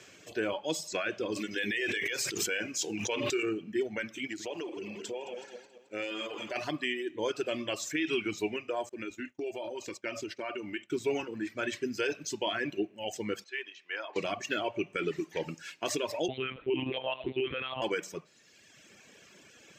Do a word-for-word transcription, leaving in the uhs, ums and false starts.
auf der Ostseite, also in der Nähe der Gästefans, und konnte, in dem Moment ging die Sonne unter. Äh, und dann haben die Leute dann das Fädel gesungen, da von der Südkurve aus, das ganze Stadion mitgesungen. Und ich meine, ich bin selten zu beeindrucken, auch vom F C nicht mehr, aber da habe ich eine Erpelpelle bekommen. Hast du das auch? Arbeitsfall.